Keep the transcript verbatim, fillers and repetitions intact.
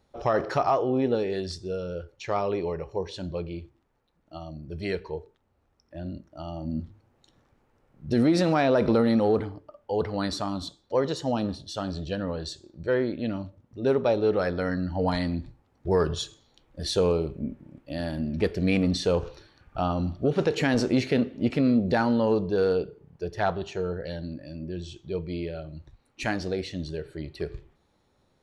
Part ka'auila is the trolley or the horse and buggy, um, the vehicle. And um, the reason why I like learning old old Hawaiian songs, or just Hawaiian songs in general, is very, you know, little by little I learn Hawaiian words, and so and get the meaning. So um, we'll put the translate. You can you can download the the tablature, and and there's there'll be um, translations there for you too.